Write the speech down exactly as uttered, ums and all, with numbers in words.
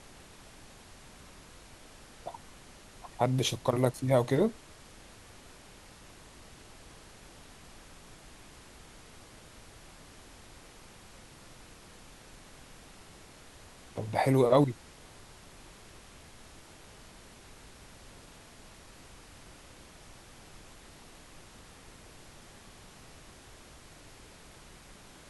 حد شكر لك فيها وكده؟ طب ده حلو قوي.